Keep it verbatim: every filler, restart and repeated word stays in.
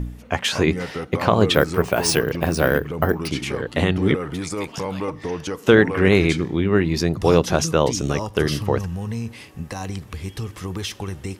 actually a college art professor as our art teacher, and we were doing third grade. We were using oil pastels in like third and fourth.